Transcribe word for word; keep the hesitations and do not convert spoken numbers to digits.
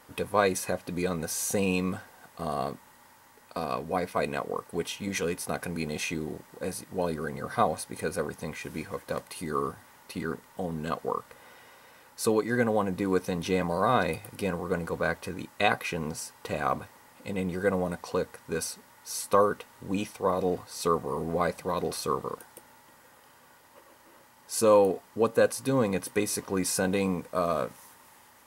device have to be on the same uh, uh, Wi-Fi network, which usually it's not going to be an issue as while you're in your house, because everything should be hooked up to your to your own network. So what you're going to want to do within J M R I, again, we're going to go back to the Actions tab, and then you're going to want to click this Start WiThrottle Server, or WiThrottle Server. So what that's doing, it's basically sending uh,